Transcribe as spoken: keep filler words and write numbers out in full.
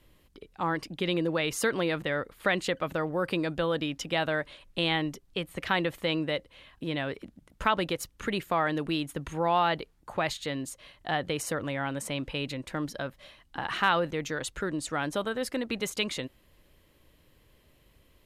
aren't getting in the way, certainly of their friendship, of their working ability together. And it's the kind of thing that, you know, probably gets pretty far in the weeds. The broad questions, uh, they certainly are on the same page in terms of uh, how their jurisprudence runs, although there's going to be distinction.